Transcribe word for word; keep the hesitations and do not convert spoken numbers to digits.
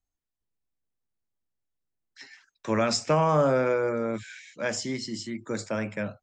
Pour l'instant, euh, ah si, si, si, Costa Rica.